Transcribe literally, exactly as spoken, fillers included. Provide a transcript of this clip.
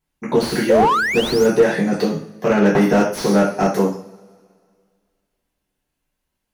Construyó la ciudad de Ajenatón para la deidad solar Atón.